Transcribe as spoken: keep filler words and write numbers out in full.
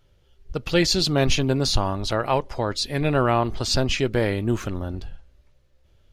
The places mentioned in the songs are outports in and around Placentia Bay, Newfoundland.